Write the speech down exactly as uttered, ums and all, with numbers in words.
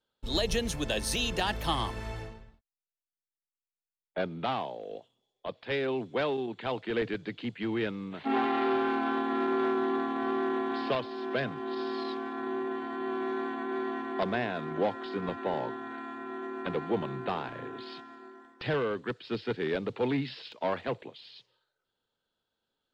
Legends with a Z dot com. And now, a tale well calculated to keep you in suspense. A man walks in the fog, and a woman dies. Terror grips the city, and the police are helpless.